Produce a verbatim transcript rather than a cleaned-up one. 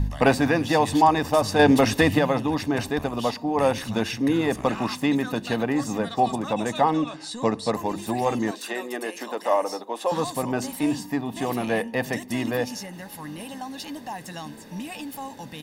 Presidenti Osmani tha se mbështetja vazhdueshme e Shteteve të Bashkuara është dëshmi e përkushtimit të qeverisë dhe popullit amerikan për të përforcuar mirëqenien e qytetarëve të Kosovës përmes institucioneve efektive.